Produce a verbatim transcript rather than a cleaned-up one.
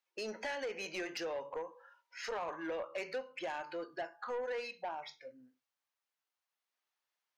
In tale videogioco Frollo è doppiato da Corey Burton.